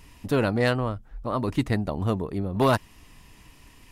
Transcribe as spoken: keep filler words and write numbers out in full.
做人要安怎？讲啊，无去天堂好无？伊嘛无啊。